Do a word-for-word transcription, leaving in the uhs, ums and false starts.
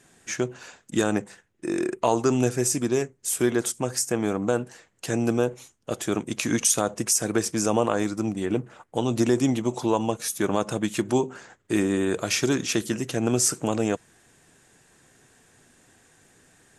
Şu yani e, aldığım nefesi bile süreyle tutmak istemiyorum. Ben kendime atıyorum iki üç saatlik serbest bir zaman ayırdım diyelim. Onu dilediğim gibi kullanmak istiyorum. Ha tabii ki bu e, aşırı şekilde kendimi sıkmadan